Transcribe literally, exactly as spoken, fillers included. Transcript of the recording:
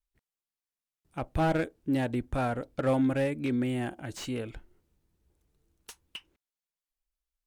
Apar nyadipar romre gi mia achiel.